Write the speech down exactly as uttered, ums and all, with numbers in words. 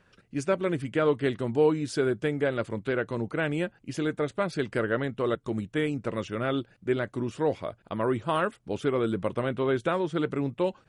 y está planificado que el convoy se detenga en la frontera con Ucrania y se le traspase el cargamento al Comité Internacional de la Cruz Roja. A Marie Harf, vocera del Departamento de Estado, se le preguntó